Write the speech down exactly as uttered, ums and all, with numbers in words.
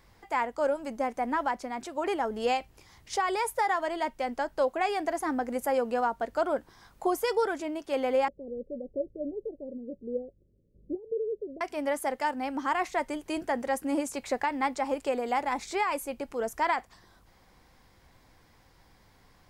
तयार करून विद्यार्थ्यांना वाचनाची गोडी लावली आहे। शालेय स्तरावरील अत्यंत तोकड्या यंत्रसामग्रीचा योग्य वापर करून खोसे गुरुजींनी केलेल्या या कार्याची दखल केंद्र सरकारने घेतली आहे। यापूर्वी सुद्धा केंद्र सरकारने महाराष्ट्रातील तीन तंत्रस्नेही शिक्षकांना जाहीर केलेल्या राष्ट्रीय आय सी टी पुरस्कारात